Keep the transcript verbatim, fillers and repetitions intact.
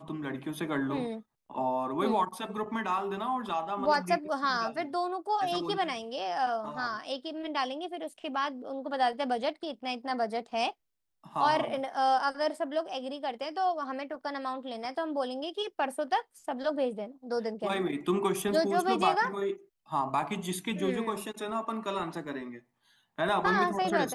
तुम लड़कियों से कर लो हम्म और वही हम्म व्हाट्सएप ग्रुप में डाल देना और ज्यादा मतलब व्हाट्सएप, डिटेल्स नहीं हाँ, फिर डालना। दोनों को ऐसा एक ही बोल के बनाएंगे, अ, हाँ, हाँ एक ही में डालेंगे, फिर उसके बाद उनको बता देते हैं बजट कि इतना इतना बजट है। हाँ और हाँ अ, अगर सब लोग एग्री करते हैं तो हमें टोकन अमाउंट लेना है, तो हम बोलेंगे कि परसों तक सब लोग भेज देना, दो दिन के वही अंदर। वही तुम क्वेश्चंस जो जो पूछ लो, भेजेगा। बाकी कोई हाँ बाकी जिसके जो जो हम्म क्वेश्चंस है ना अपन कल आंसर करेंगे, है ना, अपन भी हाँ, थोड़ा सही सा बात